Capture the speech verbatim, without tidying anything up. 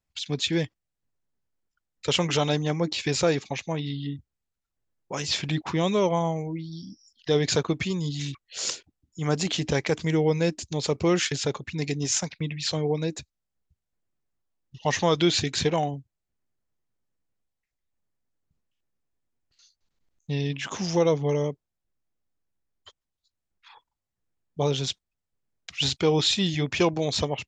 se motiver. Sachant que j'ai un ami à moi qui fait ça et franchement, il, ouais, il se fait les couilles en or, hein. Oui, il est avec sa copine, il, il m'a dit qu'il était à quatre mille euros net dans sa poche et sa copine a gagné cinq mille huit cents euros net. Franchement, à deux, c'est excellent, hein. Et du coup, voilà, voilà. Bah, j'es- j'espère aussi. Et au pire, bon, ça marche